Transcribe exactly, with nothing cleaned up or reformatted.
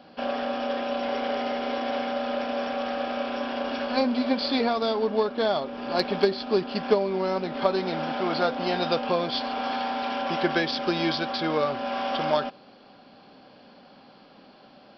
And you can see how that would work out. I could basically keep going around and cutting, and if it was at the end of the post, you could basically use it to uh, to mark